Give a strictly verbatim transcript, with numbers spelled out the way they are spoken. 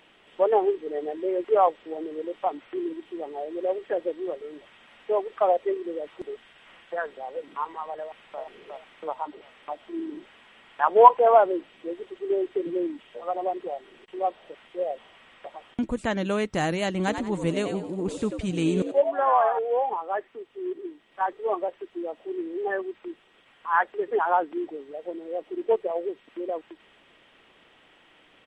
bona ngendlela naleyo kuyakubonekela ephambili ukuthi bangayekela ukushada kuba lenza so kuqakathekile kakhulu yazabe mama abalabahamba bathi nabonke ababe ukuthi kule iselwe abantwana kubakhokhela umkhuhlane lo we-diarrhea lingathi kuvele uhluphile yini ongakahluphi kathi ongakahluphi kakhulu ngenxa yokuthi hathi besingakazi ingozi yakhona kakhulu kodwa ukuvikela ukuthi